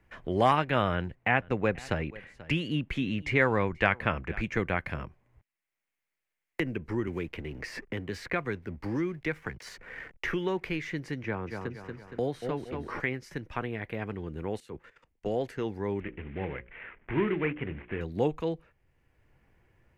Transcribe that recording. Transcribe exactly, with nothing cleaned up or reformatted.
log on at the website, D E P E T R O dot com, DePetro dot com. Into Brewed Awakenings and discover the Brewed difference. Two locations in Johnston, Johnston. Also, also in Cranston, Pontiac Avenue, and then also Bald Hill Road in Warwick. Brewed Awakenings, they're local,